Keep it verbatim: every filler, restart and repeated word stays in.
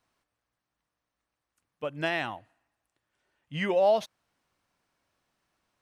But now, you also